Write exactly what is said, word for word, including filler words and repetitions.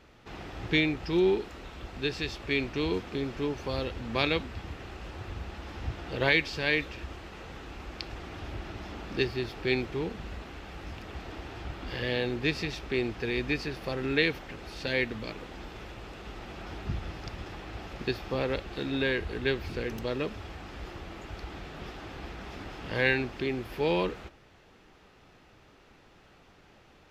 Pin two, this is pin two, pin two for bulb, right side, this is pin two, and this is pin three, this is for left side bulb, this for left side bulb, and pin four